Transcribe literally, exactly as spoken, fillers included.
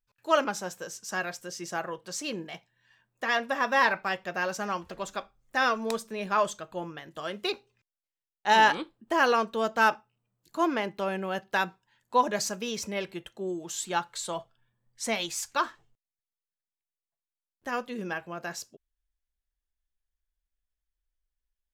kuolemansairasta sisarruutta sinne. Tämä on vähän väärä paikka täällä sanoa, mutta koska tämä on minusta niin hauska kommentointi. Ää, mm-hmm. Täällä on tuota kommentoinut, että kohdassa viisi neljäkymmentäkuusi jakso seitsemän. Tää on tyhmää, kun mä tässä puhun.